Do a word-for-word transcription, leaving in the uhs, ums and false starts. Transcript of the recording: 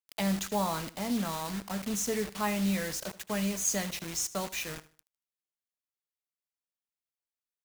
Antoine and Naum are considered pioneers of twentieth century sculpture.